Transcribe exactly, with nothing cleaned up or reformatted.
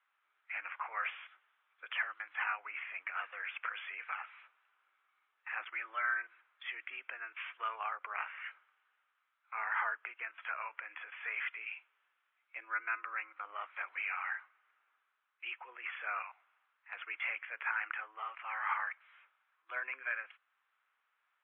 and of course, determines how we think others perceive us. As we learn to deepen and slow our breath, our heart begins to open to safety in remembering the love that we are. Equally so, as we take the time to love our hearts, learning that it's